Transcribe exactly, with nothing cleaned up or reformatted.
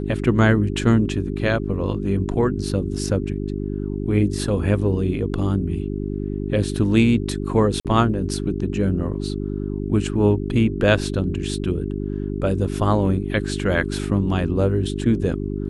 After my return to the capital, the importance of the subject weighed so heavily upon me as to lead to correspondence with the generals, which will be best understood by the following extracts from my letters to them